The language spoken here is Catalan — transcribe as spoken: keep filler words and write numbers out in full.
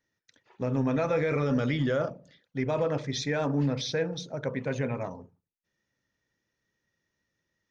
L'anomenada Guerra de Melilla li va beneficiar amb un ascens a capità general.